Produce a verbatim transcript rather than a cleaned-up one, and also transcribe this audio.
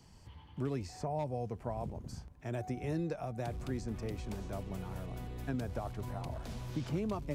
really solve all the problems. And at the end of that presentation in Dublin, Ireland, I met Doctor Power. He came up and